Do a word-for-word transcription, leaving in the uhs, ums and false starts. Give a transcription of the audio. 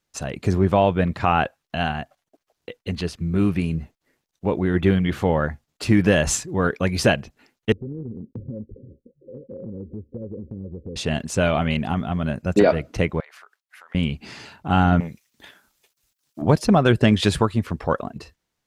site, because we've all been caught uh, in just moving what we were doing before to this, where, like you said, it, it just doesn't sound as efficient. So, I mean, I'm, I'm gonna. That's yeah. a big takeaway for for me. Um, what's some other things just working from Portland?